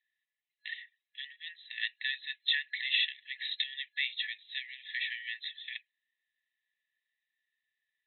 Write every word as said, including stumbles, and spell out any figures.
Dolphins enter the gently shimmering stony beach with several fishermen's food.